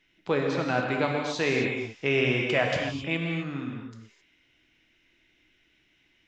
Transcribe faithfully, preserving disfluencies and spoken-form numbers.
Puede sonar, digamos, eh, eh, que aquí en,